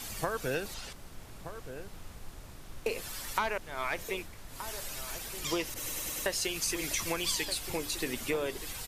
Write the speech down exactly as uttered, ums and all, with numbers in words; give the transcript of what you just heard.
Purpose? Purpose? I don't know. I think, I don't know. I think with Saints sitting twenty-six points to the good,